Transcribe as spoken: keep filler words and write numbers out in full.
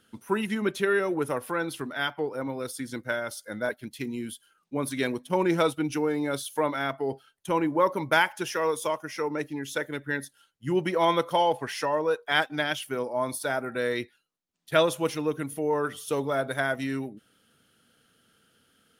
preview material with our friends from Apple M L S Season Pass, and that continues once again with Tony Husband joining us from Apple. Tony, welcome back to Charlotte Soccer Show, making your second appearance. You will be on the call for Charlotte at Nashville on Saturday. Tell us what you're looking for. So glad to have you.